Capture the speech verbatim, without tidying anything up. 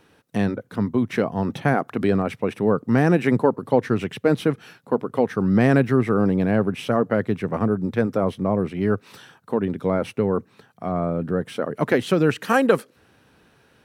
and kombucha on tap to be a nice place to work. Managing corporate culture is expensive. Corporate culture managers are earning an average salary package of one hundred ten thousand dollars a year, according to Glassdoor, uh, direct salary. Okay, so there's kind of